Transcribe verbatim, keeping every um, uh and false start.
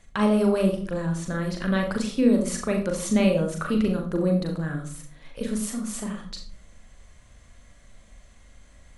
I lay awake last night, and I could hear the scrape of snails creeping up the window glass. It was so sad.